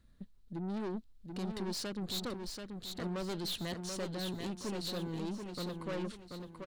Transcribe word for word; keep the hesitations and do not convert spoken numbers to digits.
The mule came to a sudden stop, and Mother De Smet sat down equally suddenly on a quaint